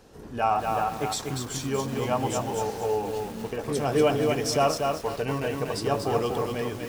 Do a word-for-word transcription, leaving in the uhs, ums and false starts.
La, la exclusión, digamos, o, o, o que las personas deban ingresar por tener una discapacidad por otros medios.